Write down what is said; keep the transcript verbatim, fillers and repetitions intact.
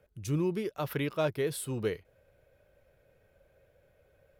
جنوبی افریقہ کے صوبے